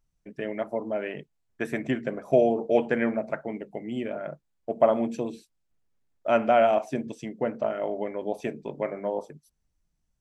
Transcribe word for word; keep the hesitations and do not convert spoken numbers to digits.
una forma de, de sentirte mejor, o tener un atracón de comida, o para muchos andar a ciento cincuenta o bueno, doscientos, bueno, no doscientos,